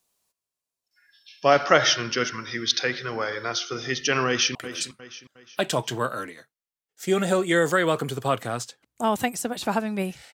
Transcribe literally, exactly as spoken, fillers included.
By oppression and judgment he was taken away, and as for his generation... I talked to her earlier. Fiona Hill, you're very welcome to the podcast. Oh, thanks so much for having me.